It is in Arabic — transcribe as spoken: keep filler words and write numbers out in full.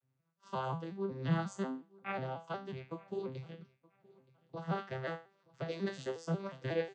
خاطب الناس على قدر عقولهم. وهكذا فإن الشخص المحترف